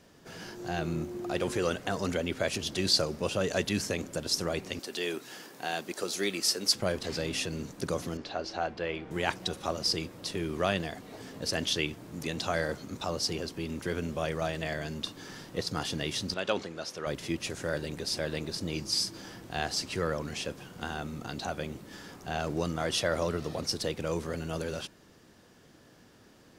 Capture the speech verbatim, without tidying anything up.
Um, I don't feel un under any pressure to do so, but I, I do think that it's the right thing to do, uh, because really since privatisation the government has had a reactive policy to Ryanair. Essentially the entire policy has been driven by Ryanair and its machinations, and I don't think that's the right future for Aer Lingus. Aer Lingus needs uh, secure ownership, um, and having uh, one large shareholder that wants to take it over and another that